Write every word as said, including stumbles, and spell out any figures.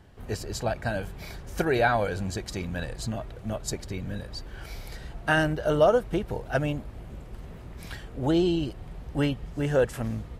It's, it's like kind of three hours and sixteen minutes, not not sixteen minutes. And a lot of people, I mean, we we we heard from